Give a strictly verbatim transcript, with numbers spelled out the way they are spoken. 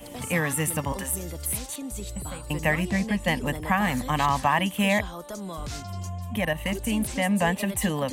Irresistible disease. Saving thirty-three percent with Prime on all body care. Get a fifteen stem bunch of tulips.